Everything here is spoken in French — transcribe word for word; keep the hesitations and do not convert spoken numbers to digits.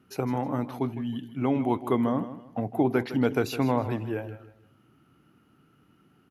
Récemment introduit l'ombre commun en cours d'acclimatation dans la rivière.